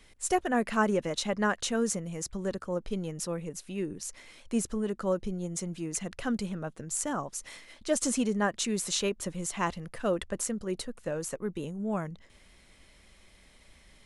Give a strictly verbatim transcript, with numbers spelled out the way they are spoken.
Stepan Arkadyevitch had not chosen his political opinions or his views. These political opinions and views had come to him of themselves, just as he did not choose the shapes of his hat and coat, but simply took those that were being worn.